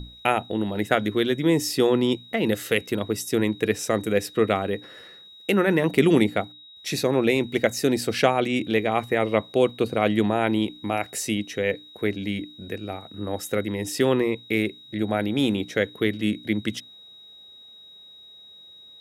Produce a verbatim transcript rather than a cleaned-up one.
ha un'umanità di quelle dimensioni è in effetti una questione interessante da esplorare, e non è neanche l'unica. Ci sono le implicazioni sociali legate al rapporto tra gli umani maxi, cioè quelli della nostra dimensione, e gli umani mini, cioè quelli rimpiccioliti.